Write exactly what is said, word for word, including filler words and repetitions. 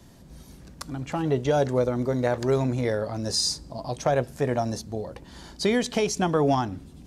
And I'm trying to judge whether I'm going to have room here on this. I'll try to fit it on this board. So here's case number one.